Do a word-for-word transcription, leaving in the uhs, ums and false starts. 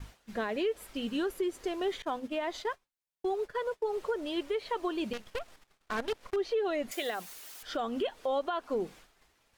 গাড়ির স্টিরিও সিস্টেমের সঙ্গে আসা পুঙ্খানুপুঙ্খ নির্দেশাবলী দেখে আমি খুশি হয়েছিলাম, সঙ্গে অবাকও।